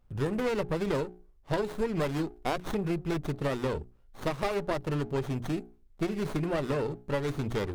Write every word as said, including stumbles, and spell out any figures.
రెండు వేల పదిలో హౌస్ఫుల్ మరియు యాక్షన్ రీప్లే చిత్రాల్లో సహాయ పాత్రలు పోషించి తిరిగి సినిమాల్లో ప్రవేశించారు.